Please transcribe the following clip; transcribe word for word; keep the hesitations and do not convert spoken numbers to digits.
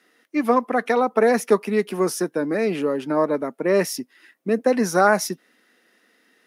E vamos para aquela prece que eu queria que você também, Jorge, na hora da prece, mentalizasse